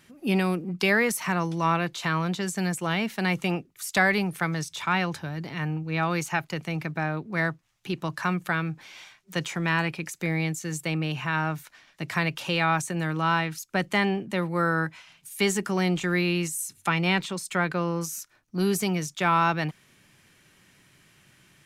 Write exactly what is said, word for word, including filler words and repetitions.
You know, Darius had a lot of challenges in his life, and I think starting from his childhood, and we always have to think about where people come from, the traumatic experiences they may have, the kind of chaos in their lives. But then there were physical injuries, financial struggles, losing his job, and